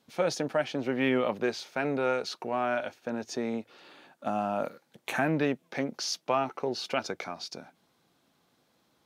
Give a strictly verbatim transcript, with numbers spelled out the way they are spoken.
first impressions review of this Fender Squier Affinity uh, Candy Pink Sparkle Stratocaster.